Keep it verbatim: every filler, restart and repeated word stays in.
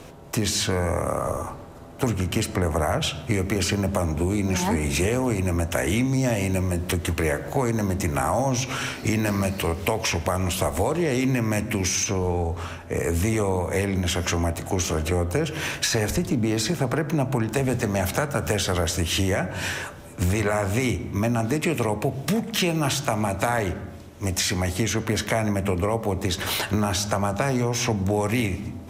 της ε, τουρκικής πλευράς, οι οποίες είναι παντού, είναι ναι. στο Αιγαίο, είναι με τα Ήμια, είναι με το Κυπριακό, είναι με την ΑΟΣ, είναι με το τόξο πάνω στα βόρεια, είναι με τους ο, ε, δύο Έλληνες αξιωματικούς στρατιώτες. Σε αυτή την πίεση θα πρέπει να πολιτεύεται με αυτά τα τέσσερα στοιχεία, δηλαδή με έναν τέτοιο τρόπο που και να σταματάει με τις συμμαχίες οι οποίες κάνει, με τον τρόπο της, να σταματάει όσο μπορεί